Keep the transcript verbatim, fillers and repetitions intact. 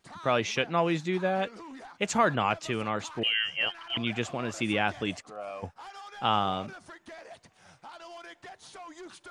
probably shouldn't always do that. It's hard not to in our sport, and you just want to see the athletes grow. Um,